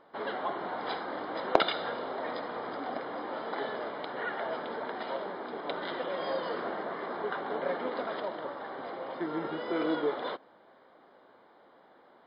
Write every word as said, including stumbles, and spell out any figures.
Recluta cachorro.